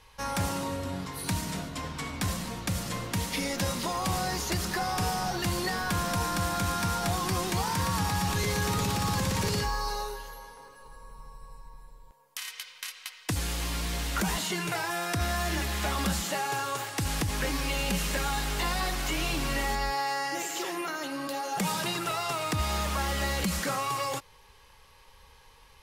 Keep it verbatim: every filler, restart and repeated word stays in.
Hear the voices calling out. Oh, you want love. Crashing burn, I found myself beneath the emptiness. Make your mind up. Wanting more, I let it go.